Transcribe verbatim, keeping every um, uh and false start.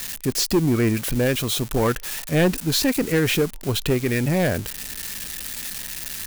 It stimulated financial support, and the second airship was taken in hand.